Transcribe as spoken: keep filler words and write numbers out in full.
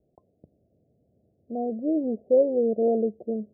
найди веселые ролики